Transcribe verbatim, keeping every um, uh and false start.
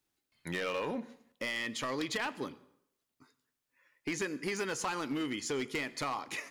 Hello. And Charlie Chaplin. He's in he's in a silent movie, so he can't talk.